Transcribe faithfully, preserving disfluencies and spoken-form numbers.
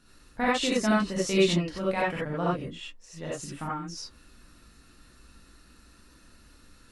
Perhaps she has gone to the station to look after her luggage, suggested Franz.